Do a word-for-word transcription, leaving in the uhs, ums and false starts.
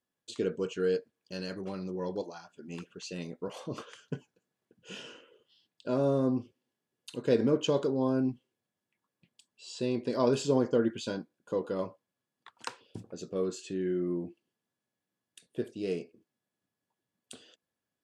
just going to butcher it, and everyone in the world will laugh at me for saying it wrong. um, okay, the milk chocolate one, same thing. Oh, this is only thirty percent cocoa as opposed to fifty-eight.